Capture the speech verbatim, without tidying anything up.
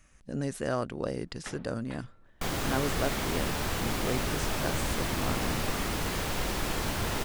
Then they sailed away to Cydonia, and I was left here in great distress of mind.